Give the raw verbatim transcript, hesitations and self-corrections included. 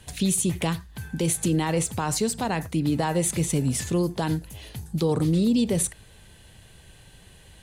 física, destinar espacios para actividades que se disfrutan, dormir y descansar.